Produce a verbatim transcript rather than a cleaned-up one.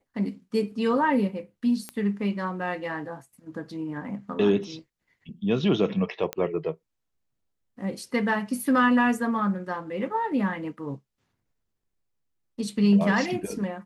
Hani de- diyorlar ya hep bir sürü peygamber geldi aslında dünyaya falan Evet. diye. Yazıyor zaten o kitaplarda da. E, işte belki Sümerler zamanından beri var yani bu. Hiçbiri Ama inkar eskiden etmiyor.